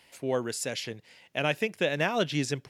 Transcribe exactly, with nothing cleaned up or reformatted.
for recession. And I think the analogy is important